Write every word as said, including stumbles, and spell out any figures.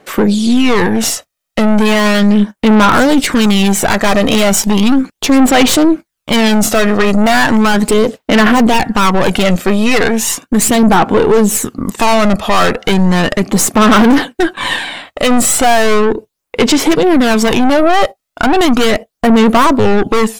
for years. And then in my early twenties, I got an E S V translation and started reading that and loved it. And I had that Bible again for years. The same Bible. It was falling apart in the at the spine. And so it just hit me one day. I was like, you know what? I'm going to get a new Bible with